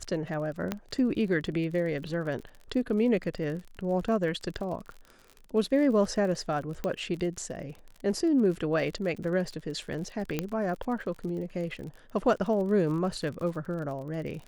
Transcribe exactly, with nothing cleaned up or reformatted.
Austin, however, too eager to be very observant, too communicative to want others to talk, was very well satisfied with what she did say, and soon moved away to make the rest of his friends happy by a partial communication of what the whole room must have overheard already.